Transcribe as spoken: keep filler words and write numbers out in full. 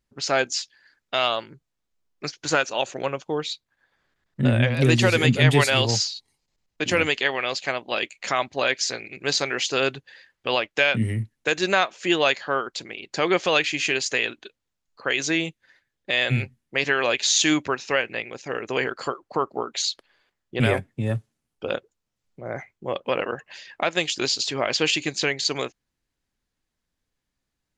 besides um besides All for One, of course. Uh, Mm-hmm. and Yeah, they try just to make I'm, I'm everyone just evil. else they try to Yeah. make everyone else kind of like complex and misunderstood, but like that hmm that did not feel like her to me. Toga felt like she should have stayed crazy and made her like super threatening with her the way her quirk, quirk works, you know? Yeah, yeah. But eh, wha- whatever. I think this is too high, especially considering some of